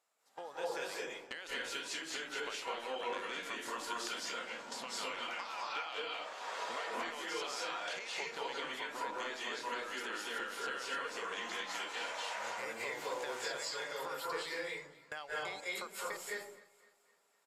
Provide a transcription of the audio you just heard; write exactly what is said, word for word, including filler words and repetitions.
Oh, this is City. Here's the two two six by Cole for first and second. Swung on it. Right field side. Cable coming in from right field. Right field is there. Fair territory. He makes the catch. And Cable with that single first inning. Now eight for fifth.